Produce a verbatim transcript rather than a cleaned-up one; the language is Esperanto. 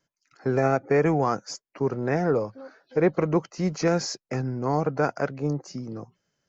La perua sturnelo reproduktiĝas en norda Argentino.